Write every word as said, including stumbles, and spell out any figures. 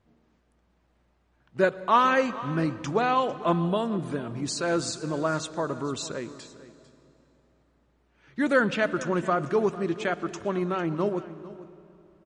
that I may dwell among them, he says in the last part of verse eight. You're there in chapter twenty-five. Go with me to chapter twenty-nine. Know what